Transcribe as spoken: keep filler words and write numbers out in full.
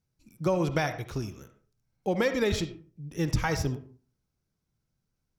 goes back to Cleveland. Or maybe they should entice him